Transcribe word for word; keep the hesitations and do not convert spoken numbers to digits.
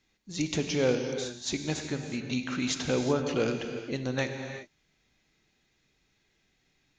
Zeta-Jones significantly decreased her workload in the next